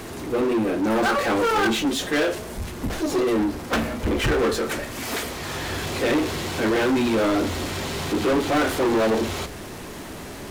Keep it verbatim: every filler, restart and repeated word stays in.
running a nozzle calibration script and make sure it works okay. Okay, I ran the, uh, the build platform level